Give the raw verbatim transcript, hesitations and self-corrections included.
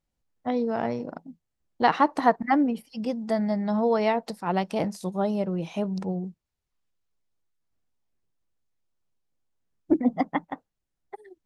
ايوه ايوه. لا حتى هتنمي فيه جدا ان هو يعطف على كائن صغير ويحبه.